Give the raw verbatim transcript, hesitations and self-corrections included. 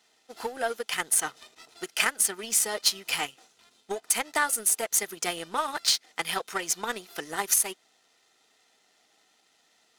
Walk all over cancer with Cancer Research U K. Walk ten thousand steps every day in March and help raise money for LifeSake.